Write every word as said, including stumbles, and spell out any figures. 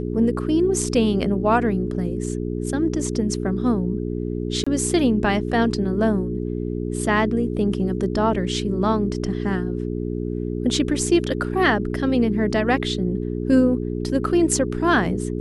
When the queen was staying in a watering place, some distance from home, she was sitting by a fountain alone, sadly thinking of the daughter she longed to have, when she perceived a crab coming in her direction, who, to the queen's surprise,